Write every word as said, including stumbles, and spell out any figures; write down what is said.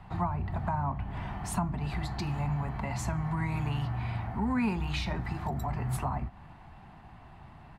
write about somebody who's dealing with this and really, really show people what it's like.